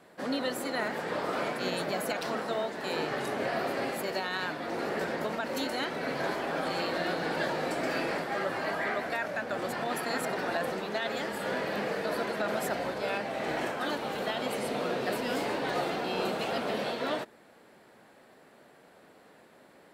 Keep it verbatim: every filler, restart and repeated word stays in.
Universidad eh, ya se acordó que será compartida, eh, colocar tanto los postes como las luminarias. Nosotros vamos a apoyar con las luminarias y su colocación. Eh, tengo entendido